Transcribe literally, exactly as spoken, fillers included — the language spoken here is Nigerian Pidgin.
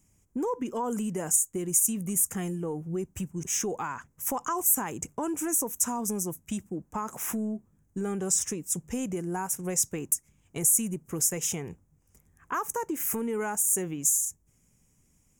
No be all leaders dey receive this kind love wey people show her. For outside, hundreds of thousands of people pack full London street to pay their last respect and see the procession. After the funeral service,